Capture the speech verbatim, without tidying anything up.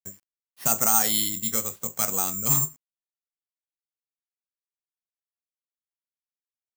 saprai di cosa sto parlando.